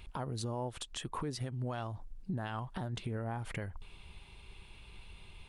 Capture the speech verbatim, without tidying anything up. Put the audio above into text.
I resolved to quiz him well, now and hereafter.